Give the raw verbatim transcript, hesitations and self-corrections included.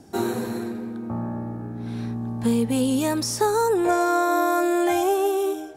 Baby, I'm so lonely.